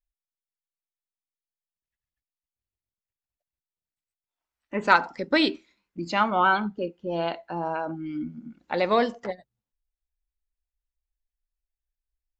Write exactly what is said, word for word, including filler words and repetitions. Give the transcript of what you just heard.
Esatto, che poi diciamo anche che ehm, alle volte